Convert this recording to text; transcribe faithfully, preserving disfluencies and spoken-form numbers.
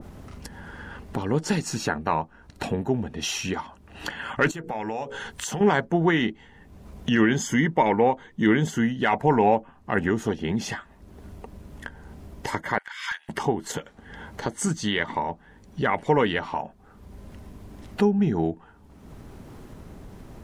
保罗再次想到同工们的需要，而且保罗从来不为有人属于保罗，有人属于亚波罗而有所影响。他看得很透彻，他自己也好，亚波罗也好，都没有